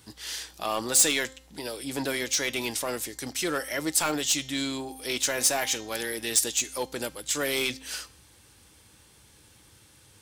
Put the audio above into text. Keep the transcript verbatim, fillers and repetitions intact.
Um, let's say you're, you know, even though you're trading in front of your computer, every time that you do a transaction, whether it is that you open up a trade